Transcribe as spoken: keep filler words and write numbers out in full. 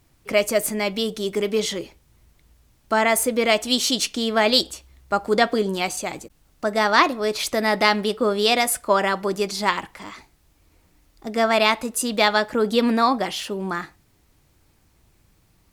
Прекратятся набеги и грабежи. Пора собирать вещички и валить, покуда пыль не осядет. Поговаривают, что на дамбе Гувера скоро будет жарко. Говорят, от тебя в округе много шума.